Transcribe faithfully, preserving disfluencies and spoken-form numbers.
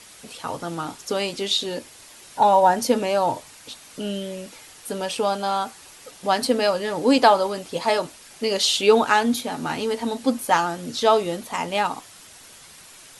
调的嘛，所以就是哦完全没有，嗯，怎么说呢，完全没有那种味道的问题，还有那个食用安全嘛，因为他们不脏，你知道原材料。